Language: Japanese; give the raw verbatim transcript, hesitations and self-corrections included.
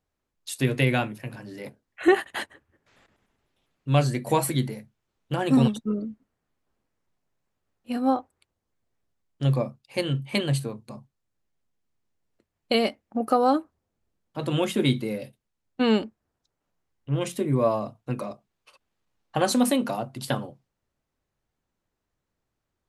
ちょっと予定が、みたいな感じで。マジで怖すぎて。何うこの人。んうん。やば。なんか、変、変な人だった。え、他は？あともう一人いて、うん。もう一人は、なんか、話しませんかって来たの。